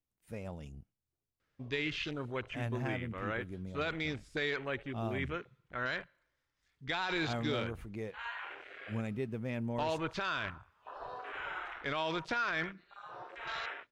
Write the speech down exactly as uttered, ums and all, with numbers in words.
failing. Foundation of what you believe, all right? So that means say it like you um, believe it, all right? God is I'll good. I'll never forget when I did the Van Morrison. All the time. And all the time,